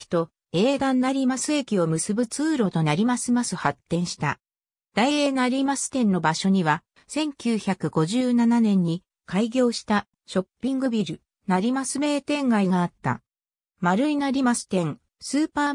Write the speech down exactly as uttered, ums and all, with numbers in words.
駅と営団成増駅を結ぶ通路となりますます発展した。大営成増店の場所には、せんきゅうひゃくごじゅうななねんに開業したショッピングビル、成増名店街があった。丸井成増店、スーパー